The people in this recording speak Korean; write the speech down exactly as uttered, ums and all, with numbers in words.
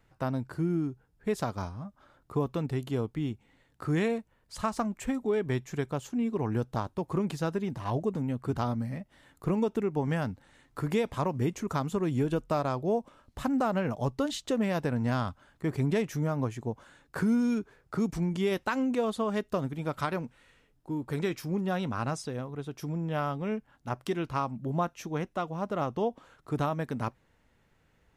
했다는 그 회사가, 그 어떤 대기업이 그의 사상 최고의 매출액과 순이익을 올렸다. 또 그런 기사들이 나오거든요. 그 다음에. 그런 것들을 보면 그게 바로 매출 감소로 이어졌다라고 판단을 어떤 시점에 해야 되느냐. 그게 굉장히 중요한 것이고, 그, 그 분기에 당겨서 했던, 그러니까 가령 그 굉장히 주문량이 많았어요. 그래서 주문량을 납기를 다 못 맞추고 했다고 하더라도 그 다음에 그 납